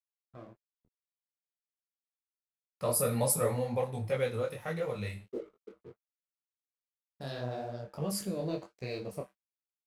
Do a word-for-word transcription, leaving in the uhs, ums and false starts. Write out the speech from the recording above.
اه. انت اصلا المصري عموما برضو متابع دلوقتي حاجه ولا ايه؟ آه، كمصري والله كنت بفكر